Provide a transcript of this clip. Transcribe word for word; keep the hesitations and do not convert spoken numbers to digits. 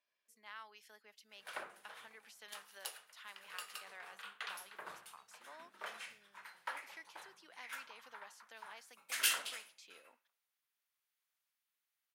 Now we feel like we have to make one hundred percent of the time we have together as valuable as possible. Mm-hmm. But if your kid's with you every day for the rest of their lives, like, they need a break too.